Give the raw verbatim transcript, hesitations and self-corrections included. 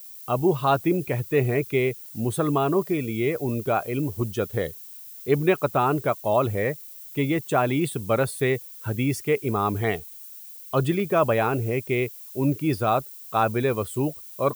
अबू हातिम कहते हैं कि मुसलमानों के लिए उनका इल्म हुज्जत है। इब्न क़तान का कौल है कि ये चालीस बरस से हदीस के इमाम हैं। अजली का बयान है कि उनकी ज़ात काबिल वसूक़ और